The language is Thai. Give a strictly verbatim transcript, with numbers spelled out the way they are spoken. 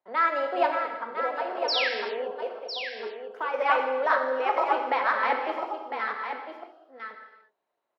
หน้านี้ก็ยังทำหน้านี้ก็ยังไม่รู้ใครจะรู้ล่ะเลี้ยงเขาคิดแบบไหนพี่เขาคิดแบบไหนพี่